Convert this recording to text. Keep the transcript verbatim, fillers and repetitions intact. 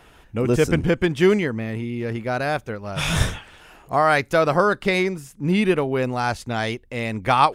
No Listen. Tippin Pippen Junior, man. He uh, he got after it last night. All right, uh, the Hurricanes needed a win last night and got